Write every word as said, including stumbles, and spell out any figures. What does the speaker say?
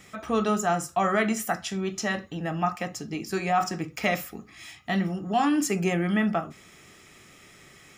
products are already saturated in the market today, so you have to be careful. And once again, remember,